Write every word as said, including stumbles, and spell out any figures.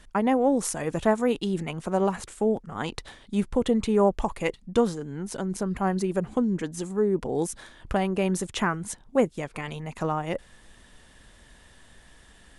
I know also that every evening for the last fortnight you've put into your pocket dozens and sometimes even hundreds of roubles playing games of chance with Yevgeny Nikolaevich.